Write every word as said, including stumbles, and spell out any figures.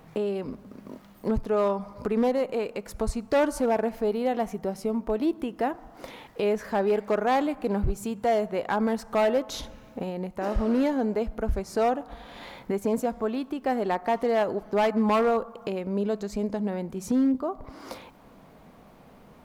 Eh, nuestro primer eh, expositor se va a referir a la situación política. Es Javier Corrales, que nos visita desde Amherst College eh, en Estados Unidos, donde es profesor de Ciencias Políticas de la cátedra Dwight Morrow en mil ochocientos noventa y cinco.